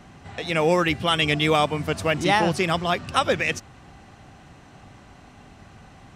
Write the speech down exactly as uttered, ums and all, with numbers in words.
you know, already planning a new album for twenty fourteen. Yeah. I'm like, have a bit of